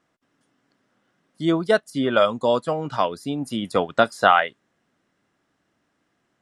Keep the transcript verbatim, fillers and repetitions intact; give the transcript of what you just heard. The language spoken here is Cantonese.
要一至兩個鐘頭先至做得晒